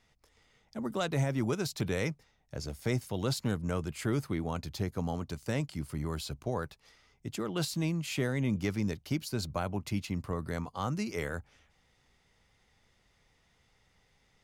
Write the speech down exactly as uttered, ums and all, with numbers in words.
And we're glad to have you with us today. As a faithful listener of Know the Truth, we want to take a moment to thank you for your support. It's your listening, sharing, and giving that keeps this Bible teaching program on the air.